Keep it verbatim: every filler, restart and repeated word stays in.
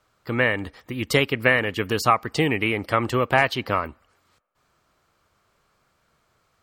Commend that you take advantage of this opportunity and come to ApacheCon.